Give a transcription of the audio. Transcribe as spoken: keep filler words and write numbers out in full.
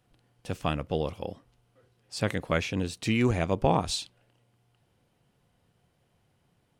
to find a bullet hole. Second question is, do you have a boss?